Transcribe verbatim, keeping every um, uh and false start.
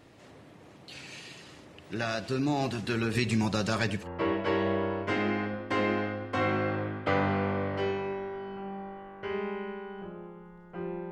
La demande de levée du mandat d'arrêt du...